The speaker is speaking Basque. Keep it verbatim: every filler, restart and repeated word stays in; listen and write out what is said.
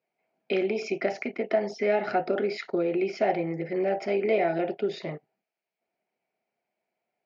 Eliz ikasketetan zehar jatorrizko Elizaren defendatzaile agertu zen.